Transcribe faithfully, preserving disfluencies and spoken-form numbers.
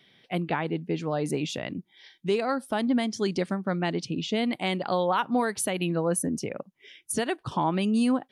and guided visualization. They are fundamentally different from meditation and a lot more exciting to listen to. Instead of calming you,